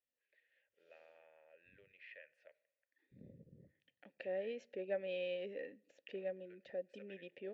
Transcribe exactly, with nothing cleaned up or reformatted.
la, l'onniscienza. Ok, spiegami, spiegami, cioè dimmi di più.